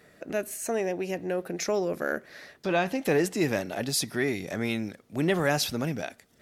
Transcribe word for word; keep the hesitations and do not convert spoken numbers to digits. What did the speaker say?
That's something that we had no control over. But I think that is the event. I disagree. I mean, we never asked for the money back.